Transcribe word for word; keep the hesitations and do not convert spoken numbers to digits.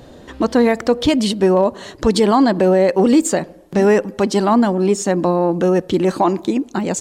Bo to jak to kiedyś było, podzielone były ulice. Były podzielone ulice, bo były pilichonki, a ja